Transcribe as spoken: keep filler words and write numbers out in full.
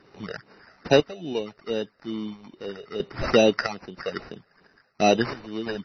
here. Take a look at the uh, at the cell concentration. Uh, this is really important.